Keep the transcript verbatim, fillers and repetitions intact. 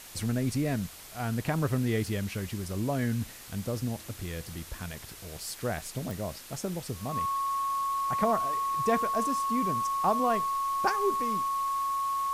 It's from an A T M, and the camera from the A T M shows she was alone and does not appear to be panicked or stressed. Oh my god, that's a lot of money. I can't... Def- as a student, I'm like, that would be...